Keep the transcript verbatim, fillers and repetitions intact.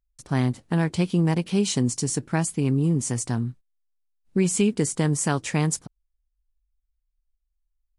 transplant and are taking medications to suppress the immune system. Received a stem cell transplant.